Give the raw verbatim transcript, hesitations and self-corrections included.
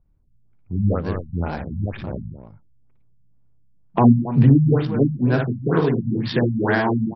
more than I, much more. Um, these works don't necessarily extend around